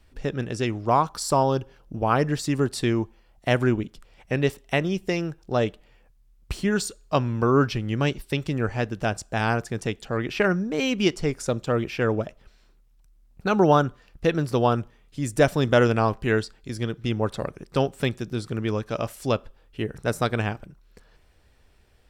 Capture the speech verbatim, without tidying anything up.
Pittman is a rock solid wide receiver two every week. And if anything like Pierce emerging, you might think in your head that that's bad. It's going to take target share. Maybe it takes some target share away. Number one, Pittman's the one. He's definitely better than Alec Pierce. He's going to be more targeted. Don't think that there's going to be like a, a flip here. That's not going to happen.